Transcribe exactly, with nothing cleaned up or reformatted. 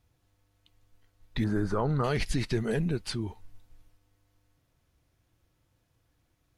Die Saison neigt sich dem Ende zu.